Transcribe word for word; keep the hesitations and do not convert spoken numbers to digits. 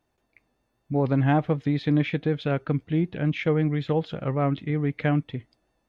More than half of these initiatives are complete and showing results around Erie County.